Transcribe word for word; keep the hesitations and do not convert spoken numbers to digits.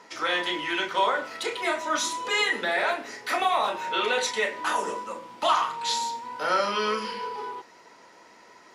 Granting unicorn? Take me out for a spin, man. Come on, let's get out of the box. Um...